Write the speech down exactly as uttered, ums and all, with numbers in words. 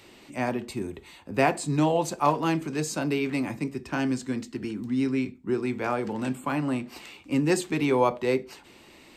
attitude. That's Noel's outline for this Sunday evening. I think the time is going to be really, really valuable. And then finally, in this video update,